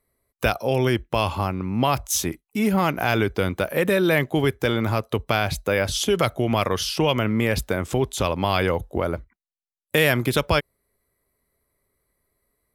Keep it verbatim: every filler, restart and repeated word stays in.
Että olipahan matsi. Ihan älytöntä. Edelleen kuvittelin hattu päästä ja syvä kumarrus Suomen miesten futsal-maajoukkueelle. E M-kisapaikka.